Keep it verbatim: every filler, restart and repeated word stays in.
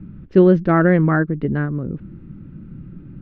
Till his daughter and Margaret did not move.